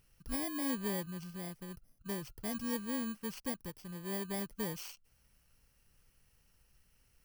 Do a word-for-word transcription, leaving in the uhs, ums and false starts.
Plan no word, Missus Lafford. There's plenty of room for step-ups in a row like this.